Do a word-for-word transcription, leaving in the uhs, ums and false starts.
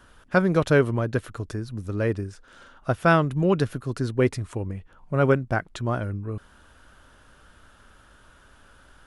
Having got over my difficulties with the ladies, I found more difficulties waiting for me when I went back to my own room.